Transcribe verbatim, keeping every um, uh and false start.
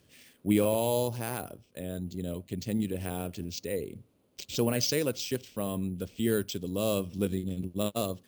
we all have and, you know, continue to have to this day. So when I say let's shift from the fear to the love, living in love,